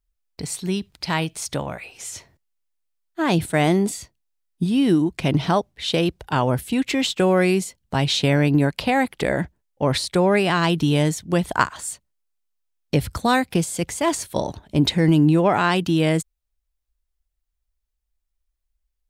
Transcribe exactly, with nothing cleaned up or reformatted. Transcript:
to Sleep Tight Stories. Hi, friends. You can help shape our future stories by sharing your character or story ideas with us. If Clark is successful in turning your ideas